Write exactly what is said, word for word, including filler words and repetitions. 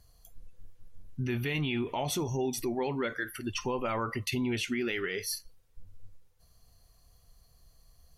The venue also holds the world record for the twelve hour continuous relay race.